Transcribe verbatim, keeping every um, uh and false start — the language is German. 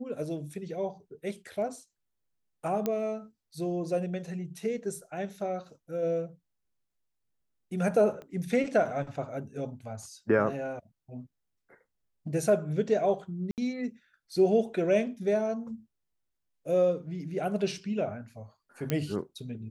cool, also finde ich auch echt krass, aber so seine Mentalität ist einfach, äh, ihm, hat da, ihm fehlt da einfach an irgendwas. Ja. Er, und deshalb wird er auch nie so hoch gerankt werden, äh, wie, wie andere Spieler einfach. Für mich ja. zumindest.